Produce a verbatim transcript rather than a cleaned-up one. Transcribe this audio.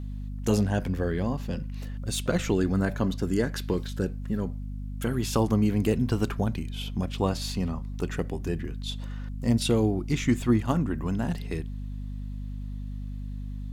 Doesn't happen very often, especially when that comes to the X books that, you know, very seldom even get into the twenties, much less, you know, the triple digits. And so issue three hundred, when that hit,